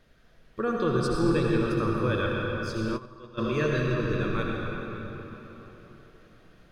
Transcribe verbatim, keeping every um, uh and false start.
Pronto descubren que no están fuera, sino todavía dentro de la mar.